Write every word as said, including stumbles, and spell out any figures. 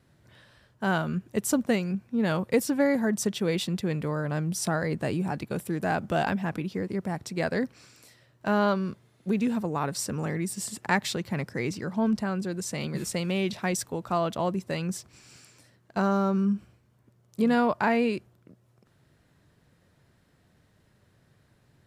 Um, it's something, you know, it's a very hard situation to endure, and I'm sorry that you had to go through that, but I'm happy to hear that you're back together. Um, we do have a lot of similarities. This is actually kind of crazy. Your hometowns are the same. You're the same age, high school, college, all these things. Um, you know, I...